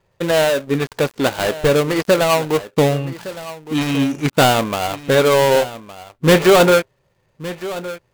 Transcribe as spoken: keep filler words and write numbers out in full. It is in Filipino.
na diniscuss lahat, pero may isa lang akong gustong i- isama, pero medyo ano, medyo ano,